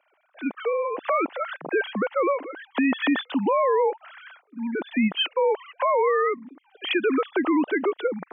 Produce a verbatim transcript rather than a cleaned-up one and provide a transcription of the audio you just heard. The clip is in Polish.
The call fighter has developed thesis tomorrow. Message of power. siedemnastego lutego temu.